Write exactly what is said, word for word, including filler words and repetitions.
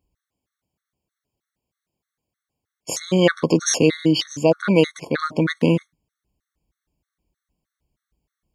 Sim, é ponto de seis, exatamente, exatamente.